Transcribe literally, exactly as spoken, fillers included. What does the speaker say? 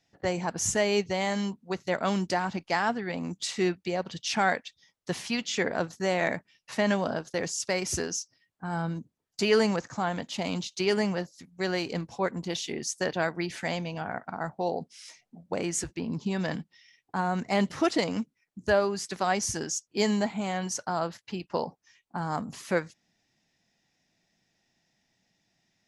They have a say then with their own data gathering to be able to chart the future of their whenua, of their spaces, um, dealing with climate change, dealing with really important issues that are reframing our, our whole ways of being human, um, and putting those devices in the hands of people um, for